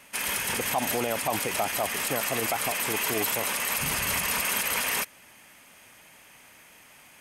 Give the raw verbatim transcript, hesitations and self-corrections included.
The pump will now pump it back up. It's now coming back up to a quarter.